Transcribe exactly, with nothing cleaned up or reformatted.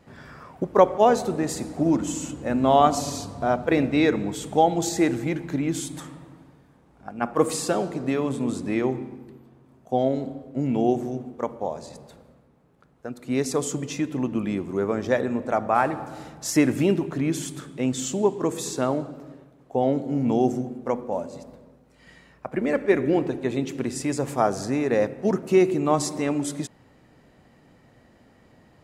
O propósito desse curso é nós aprendermos como servir Cristo na profissão que Deus nos deu com um novo propósito. Tanto que esse é o subtítulo do livro, o Evangelho no Trabalho, servindo Cristo em sua profissão com um novo propósito. A primeira pergunta que a gente precisa fazer é: por que que nós temos que